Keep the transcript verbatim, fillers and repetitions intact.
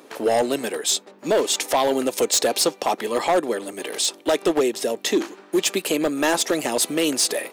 Wall limiters. Most follow in the footsteps of popular hardware limiters, like the Wavesdell two, which became a mastering house mainstay.